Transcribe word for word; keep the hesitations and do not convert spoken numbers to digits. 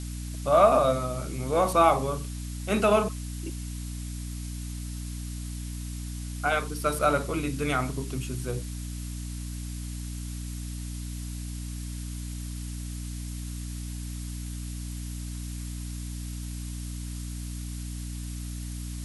اه الموضوع صعب برضه. انت برضه. انا كنت لسه اسالك، قول لي الدنيا عندكم بتمشي ازاي؟